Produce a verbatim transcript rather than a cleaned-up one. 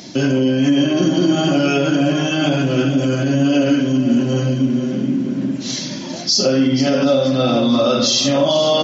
سيدنا الشام